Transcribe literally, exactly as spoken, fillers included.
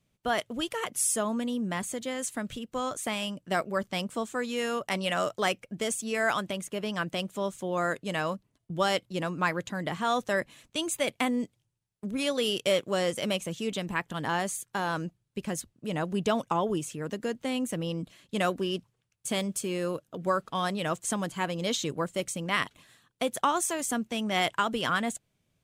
But we got so many messages from people saying that we're thankful for you. And, you know, like this year on Thanksgiving, I'm thankful for, you know, what, you know, my return to health or things that, and really it was, it makes a huge impact on us um, because, you know, we don't always hear the good things. I mean, you know, we tend to work on, you know, if someone's having an issue, we're fixing that. It's also something that, I'll be honest,